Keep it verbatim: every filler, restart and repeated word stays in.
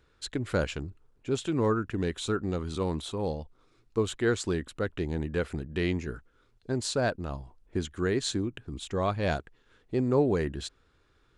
His confession, just in order to make certain of his own soul, though scarcely expecting any definite danger, and sat now, his gray suit and straw hat in no way distinct.